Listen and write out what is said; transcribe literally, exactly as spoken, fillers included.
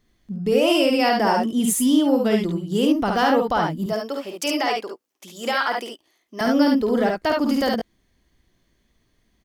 ಬೇ ಏರಿಯಾದಾಗ್ ಈ ಸಿ.ಇ.ಒ.ಗಳ್ದು ಏನ್ ಪಗಾರೋಪ ಇದಂತೂ ಹೆಚ್ಚಿಂದಾಯ್ತು, ತೀರಾ ಅತಿ, ನಂಗಂತೂ ರಕ್ತ ಕುದೀತದ.